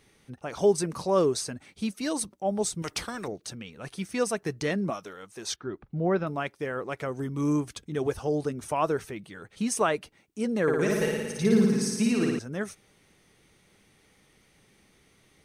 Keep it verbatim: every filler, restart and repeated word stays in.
like holds him close, and he feels almost maternal to me. Like he feels like the den mother of this group more than like they're like a removed, you know, withholding father figure. He's like in there with it, dealing with his feelings, and they're